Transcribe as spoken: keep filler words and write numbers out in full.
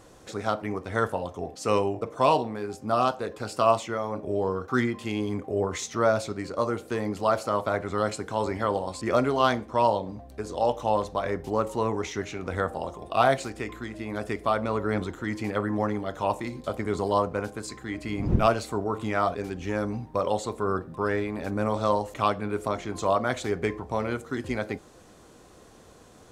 actually happening with the hair follicle. So the problem is not that testosterone or creatine or stress or these other things, lifestyle factors, are actually causing hair loss. The underlying problem is all caused by a blood flow restriction of the hair follicle. I actually take creatine. I take five milligrams of creatine every morning in my coffee. I think there's a lot of benefits to creatine, not just for working out in the gym, but also for brain and mental health, cognitive function. So I'm actually a big proponent of creatine. I think